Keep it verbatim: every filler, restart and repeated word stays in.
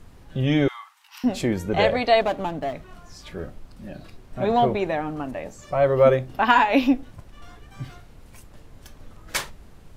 You choose the day. Every day but Monday. It's true. Yeah. We right, won't cool. be there on Mondays. Bye, everybody. Bye.